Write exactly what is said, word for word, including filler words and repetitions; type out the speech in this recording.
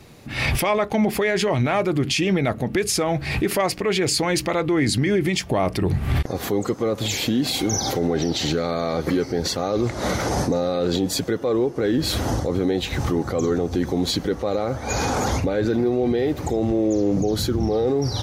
Fala como foi a jornada do time na competição e faz projeções para dois mil e vinte e quatro. Foi um campeonato difícil, como a gente já havia pensado, mas a gente se preparou para isso. Obviamente que para o calor não tem como se preparar, mas ali no momento, como um bom ser humano,